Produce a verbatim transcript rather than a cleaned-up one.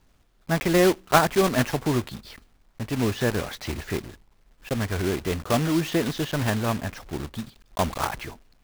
Man kan lave radio om antropologi, men det modsatte er også tilfældet, som man kan høre i den kommende udsendelse, som handler om antropologi om radio.